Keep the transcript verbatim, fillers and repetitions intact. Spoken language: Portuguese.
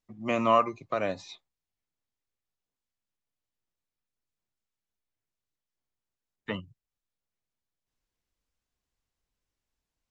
menor do que parece. Sim.